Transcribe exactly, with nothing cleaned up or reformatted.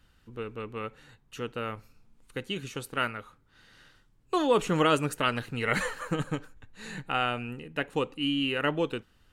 Б-б-б. Что-то... В каких еще странах? Ну, в общем, в разных странах мира. Так вот, и работает